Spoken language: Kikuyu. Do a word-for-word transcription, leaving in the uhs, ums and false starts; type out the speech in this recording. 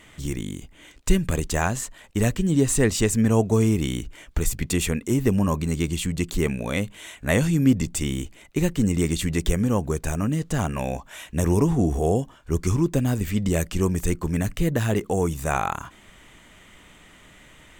giri. Temperatures irakinyiria Celsius mirongo iri, precipitation ithe muno nginyagia gicunje kiemwe, nayo humidity igakinyiria gicunje kia mirongo itano na itano, na ruo ruhuho rukihuruta na thibidi ya kilomita ikumi na kenda hari o ithaa.